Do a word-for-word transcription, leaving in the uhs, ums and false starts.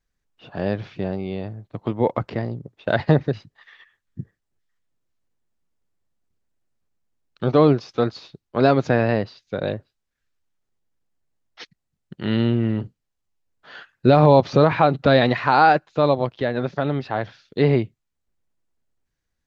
مش عارف يعني، تاكل بقك يعني، مش عارف. ما تقولش ما تقولش، لا ما تسهلهاش ما تسهلهاش. امم لا هو بصراحة انت يعني حققت طلبك، يعني انا فعلا مش عارف ايه هي.